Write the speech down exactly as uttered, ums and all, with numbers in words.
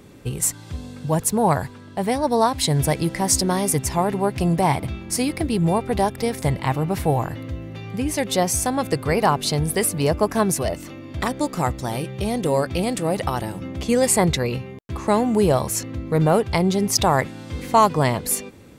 What's more, available options let you customize its hard-working bed so you can be more productive than ever before. These are just some of the great options this vehicle comes with: Apple CarPlay and or Android Auto, keyless entry, chrome wheels, remote engine start, fog lamps,